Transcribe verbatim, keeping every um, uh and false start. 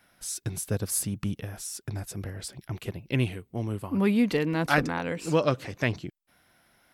instead of C B S, and that's embarrassing. I'm kidding. Anywho, we'll move on. Well, you did, and that's I what d- matters. Well, okay, thank you.